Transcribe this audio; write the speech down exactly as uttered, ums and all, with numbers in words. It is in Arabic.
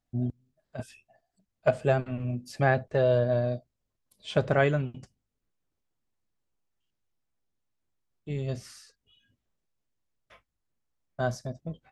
أف... أفلام سمعت آه، شاتر ايلاند. يس. ما سمعت.